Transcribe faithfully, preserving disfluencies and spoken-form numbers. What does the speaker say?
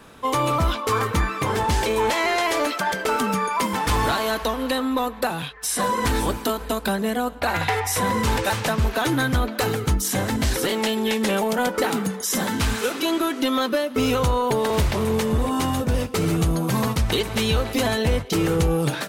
Raya tongen boga, moto toka neroka, kata mukana noka, seninyi me urota. Looking good in my baby oh, oh baby oh, Ethiopia lady oh.